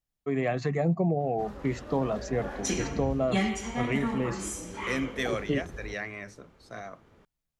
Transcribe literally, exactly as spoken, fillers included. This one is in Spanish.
Lo ideal serían como pistolas, ¿cierto? 지금 Pistolas, 연차가 들어오고 rifles. 있습니다. En Ok, teoría serían eso. O sea,